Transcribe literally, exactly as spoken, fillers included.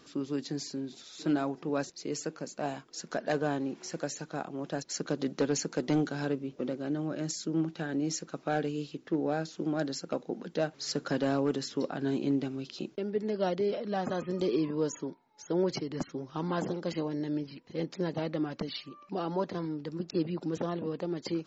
sojojin sun suna wutowa sai suka tsaya suka daga ni suka saka a mota suka daddare suka dinga harbi. Daga nan wayansu mutane suka fara hihitowa su ma da suka kubuta suka dawo da su a nan inda muke. Yan bindiga dai lasa sun da ebi wasu sun wuce da su har ma sun kashe wannan miji sai tana tare da matar shi. Mu a motan da muke bi kuma sun halbe wata mace